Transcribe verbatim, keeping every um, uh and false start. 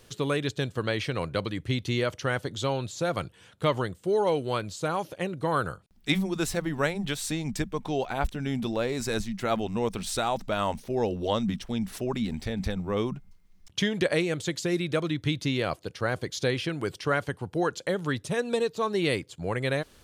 The latest information on W P T F Traffic Zone seven, covering four oh one South and Garner. Even with this heavy rain, just seeing typical afternoon delays as you travel north or southbound four oh one between forty and ten ten Road. Tune to A M six eighty W P T F, the traffic station with traffic reports every ten minutes on the eights, morning and afternoon.